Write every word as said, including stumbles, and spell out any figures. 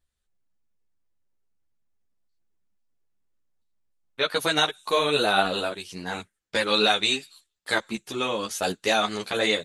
Creo que fue Narco la, la original, pero la vi capítulos salteados, nunca la llegué